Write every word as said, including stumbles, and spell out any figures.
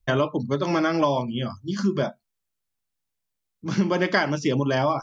แล้วผมก็ต้องมานั่งรออย่างนี้เหรอนี่คือแบบบรรยากาศมันเสียหมดแล้วอ่ะ